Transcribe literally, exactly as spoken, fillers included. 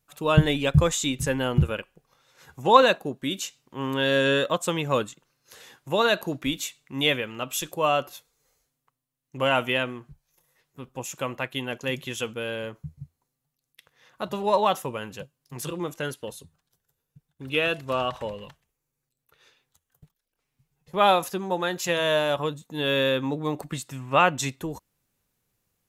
aktualnej jakości i ceny Antwerpu. Wolę kupić, yy, o co mi chodzi? Wolę kupić, nie wiem, na przykład, bo ja wiem, poszukam takiej naklejki, żeby... A to łatwo będzie. Zróbmy w ten sposób. G dwa Holo. Chyba w tym momencie chodzi, yy, mógłbym kupić dwa G dwa